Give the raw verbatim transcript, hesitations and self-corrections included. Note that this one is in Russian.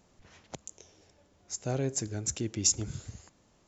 старые цыганские песни